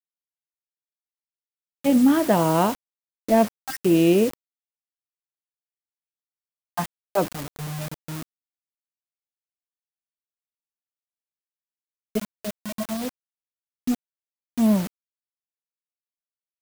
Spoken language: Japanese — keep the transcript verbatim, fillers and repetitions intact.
え、まだやっぱりあ、そうかも。で、うん。